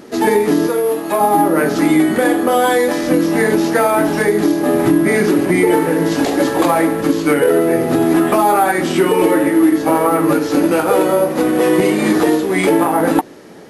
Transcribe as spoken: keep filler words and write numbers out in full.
Stay so far as he met my sister Scarface. His appearance is quite disturbing, but I assure you he's harmless enough. He's a sweetheart.